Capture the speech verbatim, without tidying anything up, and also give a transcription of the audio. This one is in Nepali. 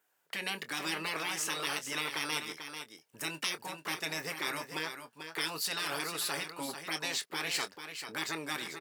लेफ्टिनेन्ट गभर्नरलाई सल्लाह दिनका लागि जनताको प्रतिनिधिका रूपमा काउन्सिलरहरू सहितको प्रदेश परिषद गठन गरियो।